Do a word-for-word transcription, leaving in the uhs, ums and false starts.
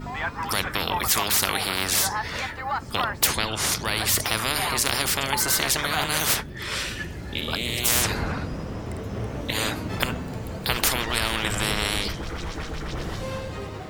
Red Bull. It's also his what, twelfth race ever. Is that how far into the season we are now? Yeah. Yeah. And, and probably only the